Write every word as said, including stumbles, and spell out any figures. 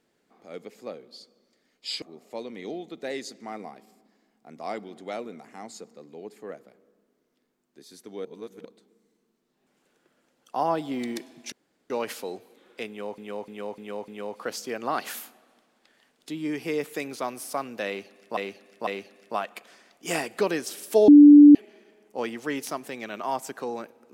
overflows. Surely will follow me all the days of my life, and I will dwell in the house of the Lord forever. This is the word of the Lord. Are you joyful in your, in your, in your, in your, in your Christian life? Do you hear things on Sunday like, like, like yeah, God is for you, or you read something in an article